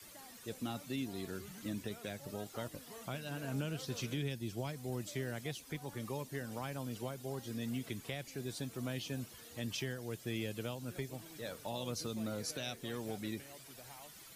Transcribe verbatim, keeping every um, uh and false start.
if not the leader in take back of old carpet. I, I've noticed that you do have these whiteboards here. I guess people can go up here and write on these whiteboards, and then you can capture this information and share it with the uh, development people? Yeah, all of us on the staff here will be